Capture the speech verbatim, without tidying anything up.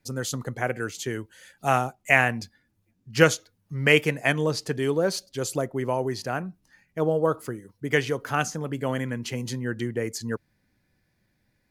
and there's some competitors too, uh, and just make an endless to-do list, just like we've always done, it won't work for you because you'll constantly be going in and changing your due dates and your